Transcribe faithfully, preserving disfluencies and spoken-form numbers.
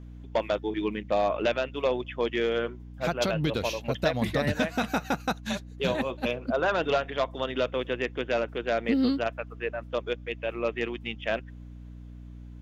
jobban megújul, mint a levendula, úgyhogy hát, hát csak büdös, hát te mondtad. Jó, oké. A levendulánk is akkor van illata, hogy azért közel-közel mész mm-hmm. hozzá, tehát azért nem tudom, öt méterről azért úgy nincsen.